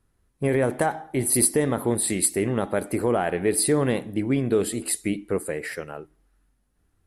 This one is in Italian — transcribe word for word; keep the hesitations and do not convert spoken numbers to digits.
In realtà il sistema consiste in una particolare versione di Windows X P Professional.